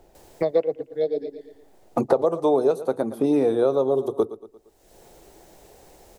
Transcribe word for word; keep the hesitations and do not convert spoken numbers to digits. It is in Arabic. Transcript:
انا اجرب الرياضه دي. انت برضو يا اسطى كان في رياضه برضو كنت